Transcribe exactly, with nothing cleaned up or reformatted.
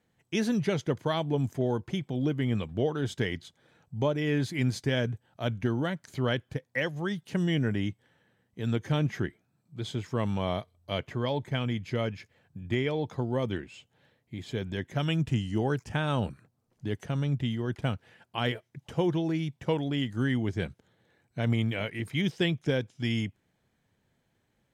isn't just a problem for people living in the border states, but is instead a direct threat to every community in the country. This is from uh, uh, Terrell County Judge Dale Carruthers. He said, they're coming to your town. They're coming to your town. I totally, totally agree with him. I mean, uh, if you think that the